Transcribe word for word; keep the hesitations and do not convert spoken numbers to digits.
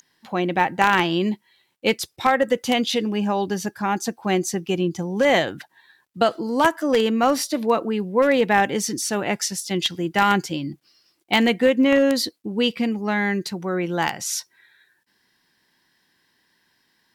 point about dying. It's part of the tension we hold as a consequence of getting to live. But luckily, most of what we worry about isn't so existentially daunting. And the good news, we can learn to worry less.